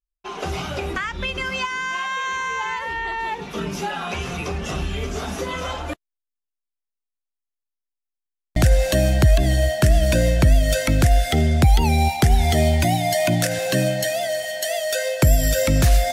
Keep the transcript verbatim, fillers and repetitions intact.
Happy New Year!